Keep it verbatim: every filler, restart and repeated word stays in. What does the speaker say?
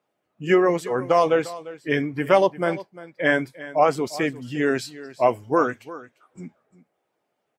euros or dollars in development and also saved years of work.